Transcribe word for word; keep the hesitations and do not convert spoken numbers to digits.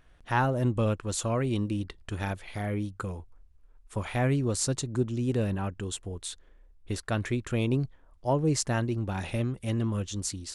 Hal and Bert were sorry indeed to have Harry go, for Harry was such a good leader in outdoor sports, his country training always standing by him in emergencies.